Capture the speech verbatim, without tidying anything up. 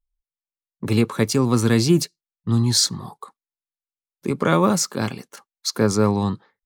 Глеб хотел возразить, но не смог. «Ты права, Скарлетт», — сказал он,